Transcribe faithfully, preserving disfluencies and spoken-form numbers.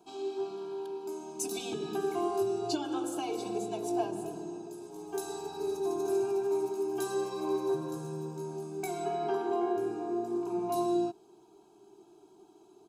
to be joined on stage with this next person.